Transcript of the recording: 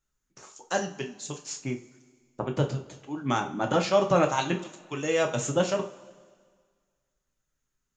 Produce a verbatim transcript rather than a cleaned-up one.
في قلب السوفت سكيل. طب انت تقول ما, ما ده شرط انا اتعلمته في الكليه، بس ده شرط